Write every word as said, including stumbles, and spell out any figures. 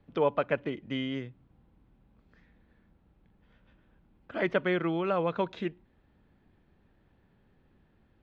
ตัวปกติดีใครจะไปรู้ล่ะว่าเขาคิด